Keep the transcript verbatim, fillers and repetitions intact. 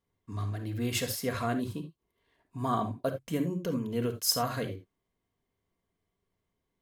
मम निवेशस्य हानिः माम् अत्यन्तं निरुत्साहयत्।